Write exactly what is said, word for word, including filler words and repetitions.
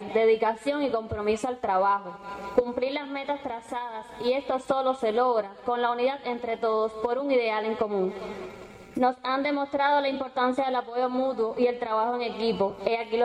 dedicación y compromiso al trabajo, cumplir las metas trazadas, y esto solo se logra con la unidad entre todos por un ideal en común. Nos han demostrado la importancia del apoyo mutuo y el trabajo en equipo. He aquí